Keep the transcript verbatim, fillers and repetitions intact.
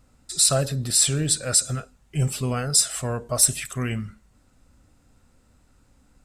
cited this series as an influence for Pacific Rim.